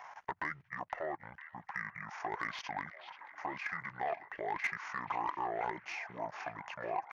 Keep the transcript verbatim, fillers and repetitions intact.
I beg your pardon, repeated Euphra hastily, for as Hugh did not reply, she feared her arrowhead swerved from its mark.